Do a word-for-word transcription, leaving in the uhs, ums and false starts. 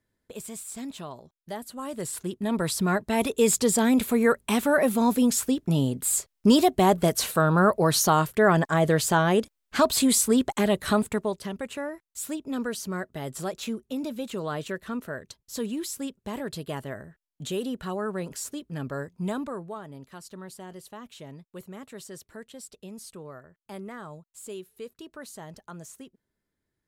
is essential. That's why the Sleep Number Smart Bed is designed for your ever-evolving sleep needs. Need a bed that's firmer or softer on either side? Helps you sleep at a comfortable temperature? Sleep Number Smart Beds let you individualize your comfort, so you sleep better together. J D Power ranks Sleep Number number one in customer satisfaction with mattresses purchased in-store. And now, save fifty percent on the Sleep